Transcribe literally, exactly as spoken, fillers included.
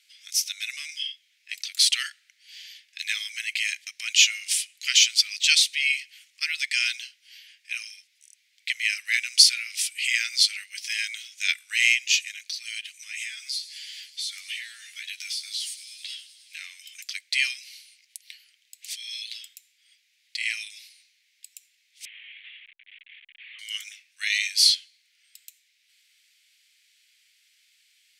That's the minimum, and click Start. And now I'm going to get a bunch of questions that'll just be under the gun. It'll give me a random set of hands that are within that range and include my hands. So here I did this as fold. Now I click Deal, Fold, Deal, Fold, one, Raise.